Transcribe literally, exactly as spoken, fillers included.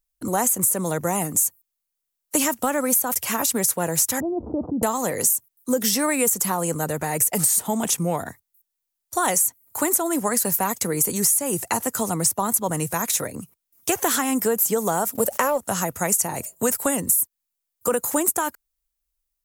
less than similar brands. They have buttery soft cashmere sweaters starting at fifty dollars, luxurious Italian leather bags, and so much more. Plus, Quince only works with factories that use safe, ethical, and responsible manufacturing. Get the high-end goods you'll love without the high price tag with Quince. Go to quince dot com.